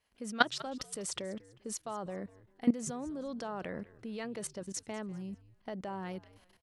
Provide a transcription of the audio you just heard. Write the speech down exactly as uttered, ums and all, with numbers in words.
his much-loved sister, his father, and his own little daughter, the youngest of his family, had died.